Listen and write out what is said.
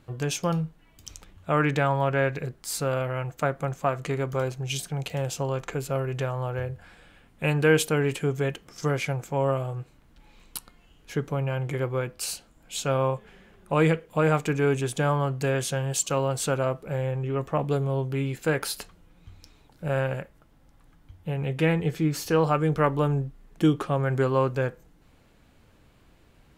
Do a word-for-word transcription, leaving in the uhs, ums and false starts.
This one I already downloaded. It's uh, around five point five gigabytes. I'm just gonna cancel it because I already downloaded. And there's thirty-two bit version for um, three point nine gigabytes. So all you all you have to do is just download this and install and set up, and your problem will be fixed. Uh, and again, if you're still having problem, do comment below that